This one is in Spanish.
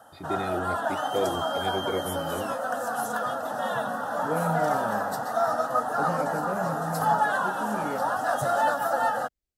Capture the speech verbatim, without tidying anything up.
Si tienen algún artista o algún género que recomendar. Bueno,